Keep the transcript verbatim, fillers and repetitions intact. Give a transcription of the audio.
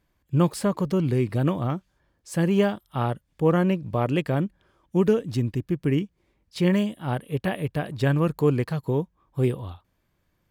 ᱱᱚᱠᱥᱟ ᱠᱚᱫᱚ ᱞᱟᱹᱭ ᱜᱟᱱᱚᱜᱼᱟ ᱥᱟᱹᱨᱤᱭᱟᱜ ᱟᱨ ᱯᱳᱣᱨᱟᱱᱤᱠ ᱵᱟᱨ ᱞᱮᱠᱟᱱ ᱩᱰᱟᱹᱜ ᱡᱤᱱᱛᱤᱯᱤᱯᱤᱲ, ᱪᱮᱬᱮ ᱟᱨ ᱮᱴᱟᱜ ᱮᱴᱟᱜ ᱡᱟᱱᱣᱟᱨ ᱠᱚ ᱞᱮᱠᱟ ᱠᱚ ᱦᱳᱭᱳᱜᱼᱟ ᱾